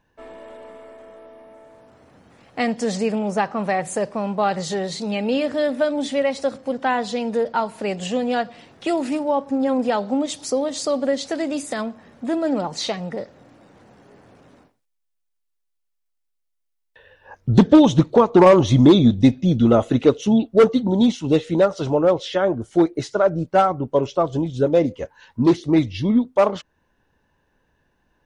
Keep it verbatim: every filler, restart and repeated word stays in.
Antes de irmos à conversa com Borges Nhamir, vamos ver esta reportagem de Alfredo Júnior, que ouviu a opinião de algumas pessoas sobre a extradição de Manuel Chang. Depois de quatro anos e meio detido na África do Sul, o antigo ministro das Finanças, Manuel Chang, foi extraditado para os Estados Unidos da América neste mês de julho para